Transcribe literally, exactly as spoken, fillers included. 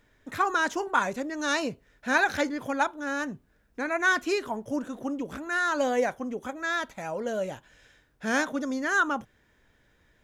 เข้ามาช่วงบ่ายทำยังไงฮะแล้วใครเป็นคนรับงานนั่นหน้าที่ของคุณคือคุณอยู่ข้างหน้าเลยอ่ะคุณอยู่ข้างหน้าแถวเลยอ่ะฮะคุณจะมีหน้ามา